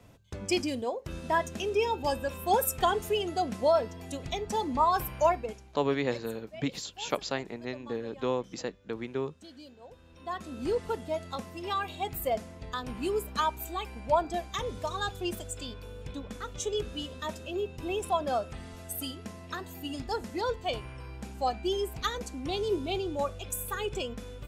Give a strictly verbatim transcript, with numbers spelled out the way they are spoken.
Did you know that India was the first country in the world to enter Mars orbit? Top Baby has a big shop sign and then the door beside the window. Did you know that you could get a V R headset and use apps like Wonder and Gala three sixty to actually be at any place on Earth, see and feel the real thing? For these and many many more exciting